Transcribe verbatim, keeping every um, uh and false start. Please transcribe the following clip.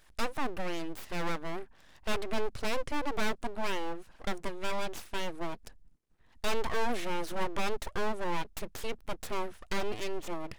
Evergreens, however, had been planted about the grave of the village favorite, and osiers were bent over it to keep the turf uninjured.